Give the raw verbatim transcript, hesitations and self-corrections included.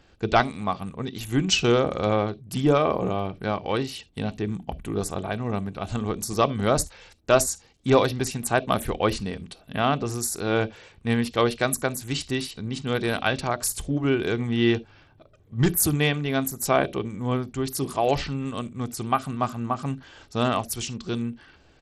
Gedanken machen. Und ich wünsche äh, dir oder ja euch, je nachdem, ob du das alleine oder mit anderen Leuten zusammen hörst, dass ihr euch ein bisschen Zeit mal für euch nehmt. Ja, das ist äh, nämlich, glaube ich, ganz, ganz wichtig, nicht nur den Alltagstrubel irgendwie mitzunehmen die ganze Zeit und nur durchzurauschen und nur zu machen, machen, machen, sondern auch zwischendrin